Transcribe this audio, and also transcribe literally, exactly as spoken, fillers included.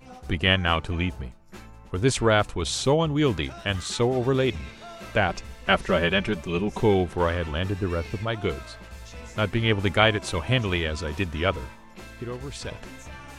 began now to lead me, for this raft was so unwieldy and so overladen that, after I had entered the little cove where I had landed the rest of my goods, not being able to guide it so handily as I did the other, it overset,